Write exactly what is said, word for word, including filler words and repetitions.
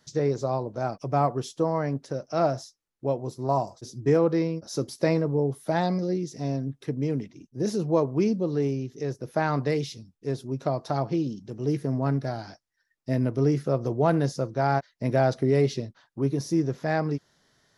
Today is all about, about restoring to us what was lost. It's building sustainable families and community. This is what we believe is the foundation, is we call Tawheed, the belief in one God and the belief of the oneness of God and God's creation. We can see the family